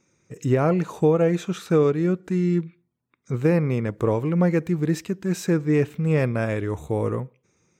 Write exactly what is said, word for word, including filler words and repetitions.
Η άλλη χώρα ίσως θεωρεί ότι δεν είναι πρόβλημα γιατί βρίσκεται σε διεθνή εναέριο χώρο